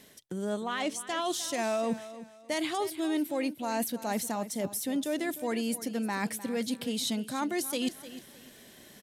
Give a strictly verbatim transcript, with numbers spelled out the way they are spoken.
the lifestyle show that helps women forty plus with lifestyle tips to enjoy their forties to the max through education, conversation,